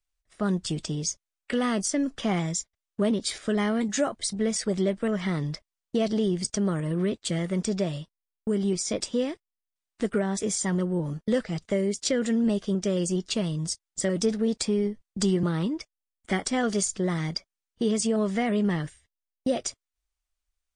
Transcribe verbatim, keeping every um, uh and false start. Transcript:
Fond duties, gladsome cares, when each full hour drops bliss with liberal hand, yet leaves tomorrow richer than today. Will you sit here? The grass is summer warm. Look at those children making daisy chains, so did we too, do you mind? That eldest lad, he has your very mouth. Yet,